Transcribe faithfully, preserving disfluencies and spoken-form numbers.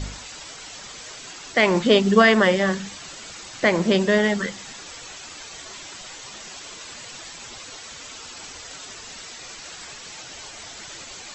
แต่งเพลงด้วยไหมอ่ะแต่งเพลงด้วยได้ไหม